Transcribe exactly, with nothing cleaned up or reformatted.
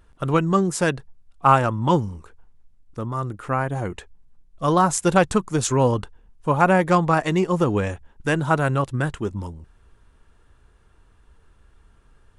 And when Mung said, "I am Mung," the man cried out, "Alas that I took this road, for had I gone by any other way, then had I not met with Mung."